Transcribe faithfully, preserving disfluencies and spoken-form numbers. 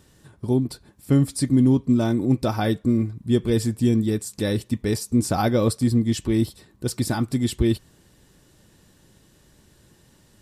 rund fünfzig Minuten lang unterhalten. Wir präsentieren jetzt gleich die besten Sager aus diesem Gespräch, das gesamte Gespräch